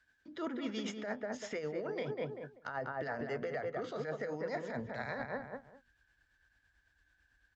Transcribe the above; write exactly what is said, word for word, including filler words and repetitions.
Iturbidista se une al plan de Veracruz, o sea, se une a Santana.